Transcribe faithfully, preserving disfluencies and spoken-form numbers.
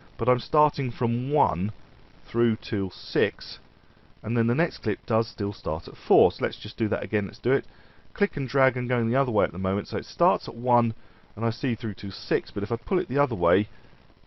but I'm starting from one through till six, and then the next clip does still start at four. So let's just do that again. Let's do it. Click and drag and going the other way at the moment, so it starts at one and I see through to six, but if I pull it the other way,